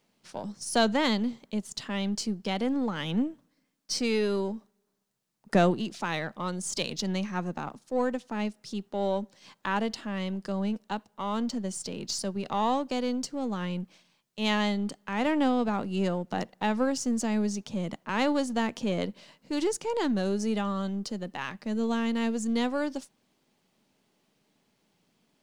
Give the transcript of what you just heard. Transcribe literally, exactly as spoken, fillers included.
So then it's time to get in line to go eat fire on stage. And they have about four to five people at a time going up onto the stage. So we all get into a line. And I don't know about you, but ever since I was a kid, I was that kid who just kind of moseyed on to the back of the line. I was never the